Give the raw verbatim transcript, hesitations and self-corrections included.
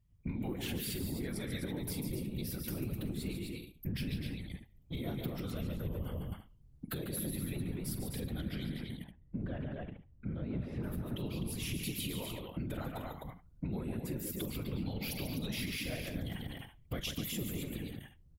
Больше всего я завидовал тебе из-за твоих друзей, Джинджи. Я тоже завидовал. Гарри с удивлением смотрит на Джинджи. Гарри, но я все равно должен защитить его, Драко. Мой отец тоже думал, что он защищает меня. Почти все время.